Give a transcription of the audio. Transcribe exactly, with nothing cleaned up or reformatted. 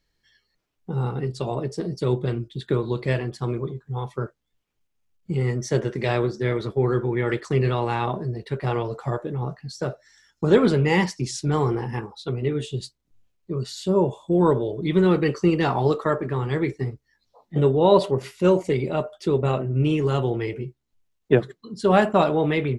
Uh, it's all, it's, it's open. Just go look at it and tell me what you can offer. And said that the guy was there was a hoarder, but we already cleaned it all out and they took out all the carpet and all that kind of stuff. Well, there was a nasty smell in that house. I mean, it was just, it was so horrible, even though it had been cleaned out, all the carpet gone, everything. And the walls were filthy up to about knee level, maybe. Yeah. So I thought, well, maybe